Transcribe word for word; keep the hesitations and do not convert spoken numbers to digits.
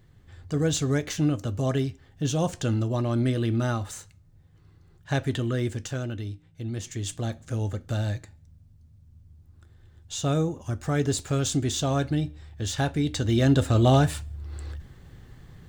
The resurrection of the body is often the one I merely mouth, happy to leave eternity in mystery's black velvet bag. So I pray this person beside me is happy to the end of her life,